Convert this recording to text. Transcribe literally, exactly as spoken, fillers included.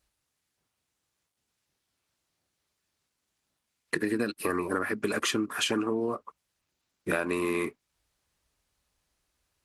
كده كده يعني انا بحب الاكشن عشان هو يعني